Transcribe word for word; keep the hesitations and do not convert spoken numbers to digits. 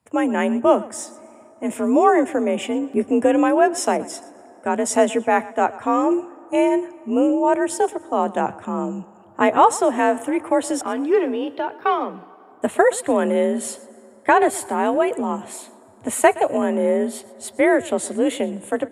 my nine books. And for more information, you can go to my websites, goddess has your back dot com and moonwater silverclaw dot com. I also have three courses on udemy dot com. The first one is Goddess Style Weight Loss. The second one is Spiritual Solution for Depression.